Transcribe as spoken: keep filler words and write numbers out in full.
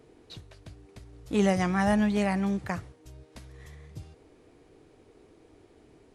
Y la llamada no llega nunca.